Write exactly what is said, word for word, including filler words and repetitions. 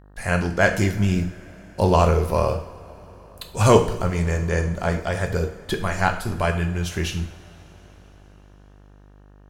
handled. That gave me a lot of uh, hope. I mean, and, and I, I had to tip my hat to the Biden administration